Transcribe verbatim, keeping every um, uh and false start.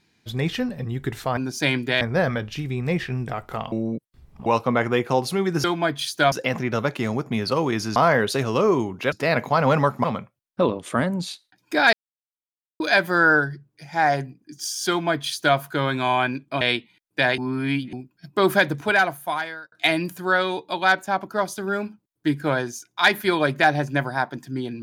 Nation, and you could find the same day and them at g v nation dot com. Welcome back to They Call This Movie. There's so much stuff. This is Anthony Del Vecchio, and with me as always is Myers. Say hello, Jeff, Dan Aquino, and Mark Moman. Hello, friends. Guys, whoever had so much stuff going on okay, that we both had to put out a fire and throw a laptop across the room? Because I feel like that has never happened to me in